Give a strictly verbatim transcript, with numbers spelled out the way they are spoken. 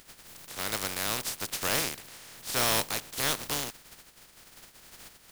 kind of announced the trade. So I can't believe